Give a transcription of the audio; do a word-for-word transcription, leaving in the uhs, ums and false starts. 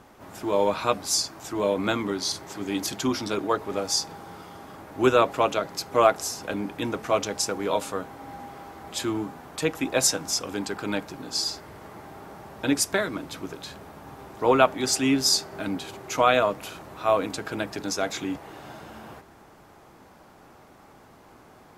through our hubs, through our members, through the institutions that work with us, with our project, products and in the projects that we offer, to take the essence of interconnectedness and experiment with it. Roll up your sleeves and try out how interconnectedness actually